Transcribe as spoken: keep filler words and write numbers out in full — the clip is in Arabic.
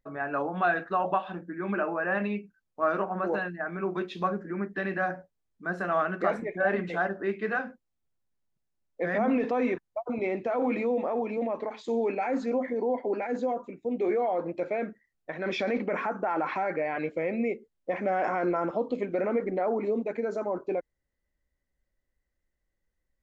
يعني لو هم هيطلعوا بحر في اليوم الاولاني وهيروحوا هو مثلا يعملوا بيتش باجي في اليوم التاني ده، مثلا، او يا هنطلع ابني سفاري مش افهمني، عارف ايه كده. افهمني فاهمني؟ طيب افهمني. انت اول يوم اول يوم هتروح سوهو، اللي عايز يروح يروح واللي عايز يقعد في الفندق يقعد، انت فاهم؟ احنا مش هنجبر حد على حاجه يعني، فاهمني؟ احنا هن- هنحط في البرنامج ان اول يوم ده كده زي ما قلت لك